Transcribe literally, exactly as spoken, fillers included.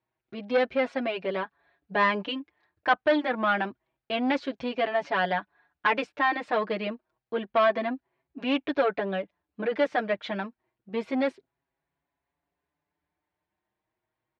വിദ്യാഭ്യാസ മേഖല, ബാങ്കിംഗ്, കപ്പൽ നിർമ്മാണം, എണ്ണ ശുദ്ധീകരണശാല, അടിസ്ഥാന സൗകര്യം, ഉൽപാദനം, വീട്ടുതോട്ടങ്ങൾ, മൃഗസംരക്ഷണം, ബിസിനസ്